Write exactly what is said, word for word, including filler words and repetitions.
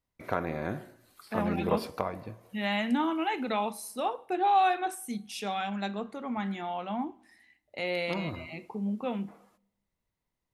Che cane è? È un Cane di grossa lagotto, taglia. eh, no, non è grosso, però è massiccio, è un lagotto romagnolo, Ah, e comunque un